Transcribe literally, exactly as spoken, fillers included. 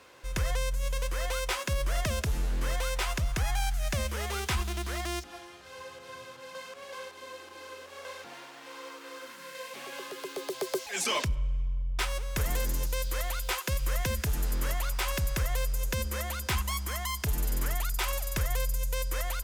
Hands up.